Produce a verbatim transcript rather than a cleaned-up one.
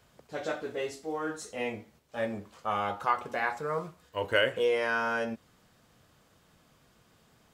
touch up the baseboards and and uh, caulk the bathroom. Okay. And